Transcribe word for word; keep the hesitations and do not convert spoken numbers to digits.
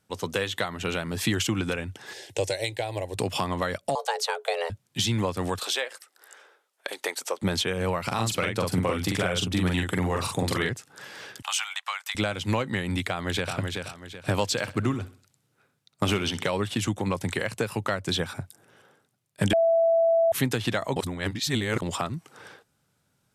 dat dat deze kamer zou zijn met vier stoelen erin. Dat er één camera wordt opgehangen waar je altijd zou kunnen zien wat er wordt gezegd. Ik denk dat dat mensen heel erg aanspreekt dat hun politiek leiders op die manier kunnen worden gecontroleerd. Dan zullen die politiek leiders nooit meer in die kamer zeggen, kamer zeggen, kamer zeggen wat ze echt bedoelen. Dan zullen ze een keldertje zoeken om dat een keer echt tegen elkaar te zeggen. En de ik vind dat je daar ook nog en omgaan.